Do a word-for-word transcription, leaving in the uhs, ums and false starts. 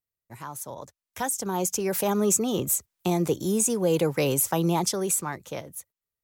your household, customized to your family's needs, and the easy way to raise financially smart kids.